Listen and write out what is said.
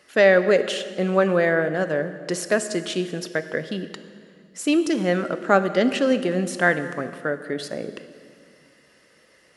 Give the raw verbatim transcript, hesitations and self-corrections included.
fare which, in one way or another, disgusted Chief Inspector Heat, seemed to him a providentially given starting point for a crusade.